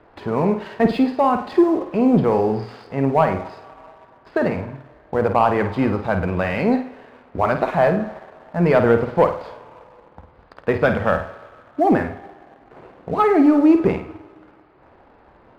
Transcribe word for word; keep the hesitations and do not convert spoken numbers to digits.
tomb, and she saw two angels in white sitting where the body of Jesus had been laying, one at the head and the other at the foot. They said to her, "Woman, why are you weeping?"